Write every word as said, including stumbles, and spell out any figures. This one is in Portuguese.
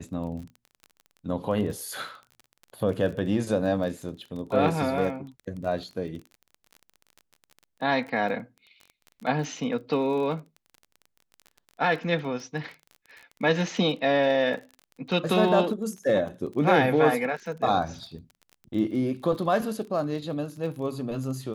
não, não conheço. Tu falou que é brisa, né? Mas eu, tipo, não conheço os verbos Aham. de verdade daí. Ai, cara. Mas assim, eu tô. Ai, que nervoso, né? Mas assim, é. Tu, Mas vai dar tu... tudo certo. O Vai, vai, nervoso graças a Deus. parte. E, e quanto mais você planeja, menos nervoso e menos ansioso